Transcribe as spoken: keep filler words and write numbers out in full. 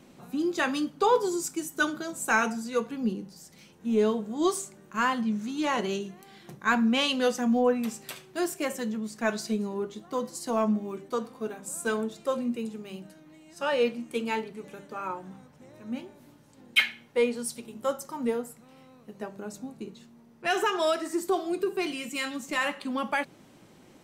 Vinde a mim todos os que estão cansados e oprimidos, e eu vos aliviarei. Amém, meus amores. Não esqueça de buscar o Senhor de todo o seu amor, todo o coração, de todo o entendimento. Só Ele tem alívio para a tua alma. Amém? Beijos, fiquem todos com Deus e até o próximo vídeo. Meus amores, estou muito feliz em anunciar aqui uma partida.